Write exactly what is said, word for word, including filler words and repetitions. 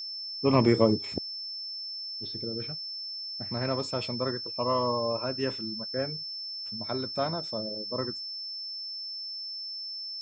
لونها بيغير. بص كده يا باشا، احنا هنا بس عشان درجة الحرارة هادية في المكان، في المحل بتاعنا، فدرجة